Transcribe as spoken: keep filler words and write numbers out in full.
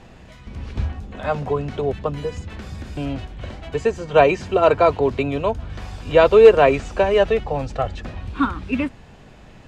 I am going to open this. Hmm. This is rice flour का coating, you know. या तो ये rice का है या तो ये corn starch का है. हाँ, it is